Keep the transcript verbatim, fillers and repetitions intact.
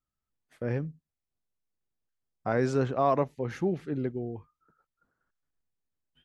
فاهم؟ عايز أش- اعرف واشوف ايه اللي جوه.